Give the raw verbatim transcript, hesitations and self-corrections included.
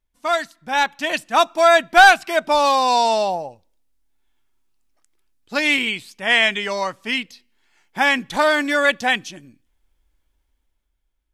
First Baptist Upward Basketball! Please stand to your feet and turn your attention